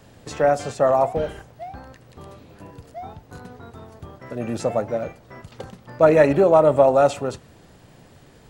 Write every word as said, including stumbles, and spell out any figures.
Strats to start off with. Then you do stuff like that. But yeah, you do a lot of uh, less risk.